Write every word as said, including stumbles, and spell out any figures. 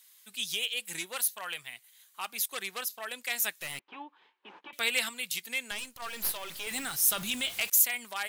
क्योंकि ये एक रिवर्स प्रॉब्लम है, आप इसको रिवर्स प्रॉब्लम कह सकते हैं। क्यों? इसके पहले हमने जितने नाइन प्रॉब्लम सॉल्व किए थे ना, सभी में एक्स एंड वाई